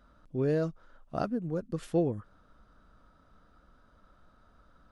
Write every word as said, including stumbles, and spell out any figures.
Well, I've been wet before.